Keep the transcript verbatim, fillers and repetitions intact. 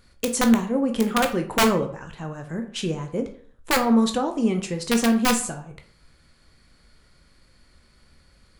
It's a matter we can hardly quarrel about, however, she added, for almost all the interest is on his side.